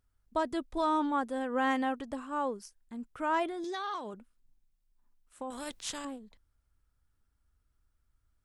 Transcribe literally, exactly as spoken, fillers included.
But the poor mother ran out of the house and cried aloud for her child.